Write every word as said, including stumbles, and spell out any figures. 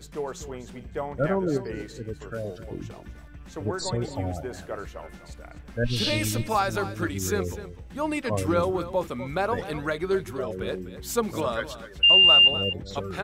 This door swings, we don't Not have the space for a full bookshelf. So we're it's going so to use odd. this gutter shelf instead. Today's supplies are pretty simple. You'll need a drill with both a metal and regular drill bit, some gloves, a level, a pen